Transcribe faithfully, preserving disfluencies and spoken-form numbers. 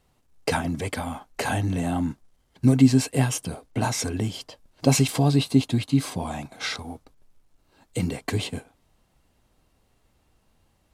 Kein Wecker, kein Lärm, nur dieses erste, blasse Licht, das sich vorsichtig durch die Vorhänge schob. In der Küche.